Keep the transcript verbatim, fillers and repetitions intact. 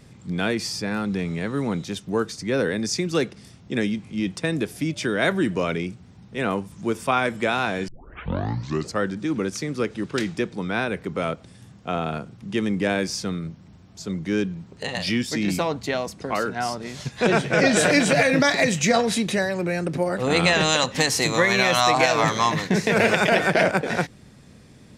nice sounding. Everyone just works together, and it seems like, you know, you you tend to feature everybody, you know, with five guys. It's hard to do, but it seems like you're pretty diplomatic about uh, giving guys some some good, eh, juicy. We're just all jealous personalities. is, is, is, is jealousy tearing the band apart? Well, we get a little pissy when we don't all together. have our moments.